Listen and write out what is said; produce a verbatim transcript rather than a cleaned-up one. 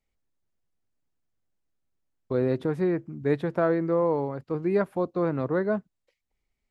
Pues de hecho sí, de hecho estaba viendo estos días fotos de Noruega